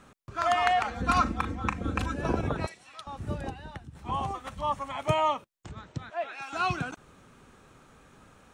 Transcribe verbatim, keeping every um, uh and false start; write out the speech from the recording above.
نتواصل مع بعض.